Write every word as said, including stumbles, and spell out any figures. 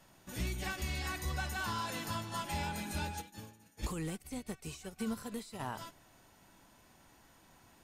קולקציית הטישרטים החדשה